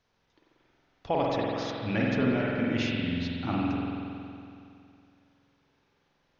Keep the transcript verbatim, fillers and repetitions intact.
Politics, NATO American issues and